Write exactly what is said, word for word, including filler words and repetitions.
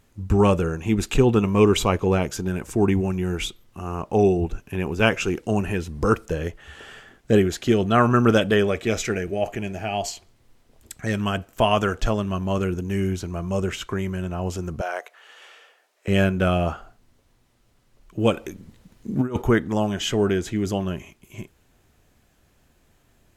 brother, and he was killed in a motorcycle accident at forty-one years uh, old, and it was actually on his birthday that he was killed. And I remember that day like yesterday, walking in the house, and my father telling my mother the news, and my mother screaming, and I was in the back. And uh, what, real quick, long and short, is he was on a, he,